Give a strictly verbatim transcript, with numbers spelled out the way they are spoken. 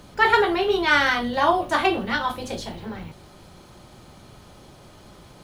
ก็ถ้ามันไม่มีงานแล้วจะให้หนูนั่งออฟฟิศเฉยๆทำไม